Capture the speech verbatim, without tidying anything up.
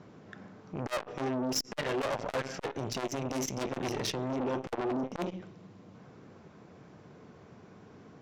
But when we spend a lot of effort in chasing this given its extremely low probability,